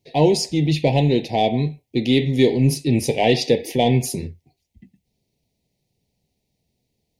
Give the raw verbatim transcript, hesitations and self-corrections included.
ausgiebig behandelt haben, begeben wir uns ins Reich der Pflanzen.